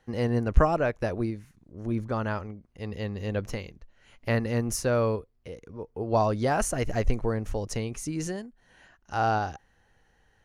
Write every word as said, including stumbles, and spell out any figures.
and in the product that we've we've gone out and and, and, and obtained. And and so it, while yes, I, I think we're in full tank season, uh,